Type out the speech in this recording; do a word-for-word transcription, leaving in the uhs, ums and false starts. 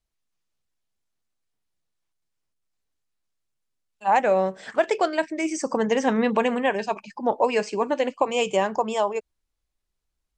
Claro. Aparte, cuando la gente dice esos comentarios, a mí me pone muy nerviosa porque es como, obvio, si vos no tenés comida y te dan comida, obvio